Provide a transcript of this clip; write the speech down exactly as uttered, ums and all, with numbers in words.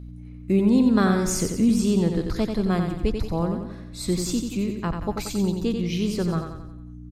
Une immense usine de traitement du pétrole se situe à proximité du gisement.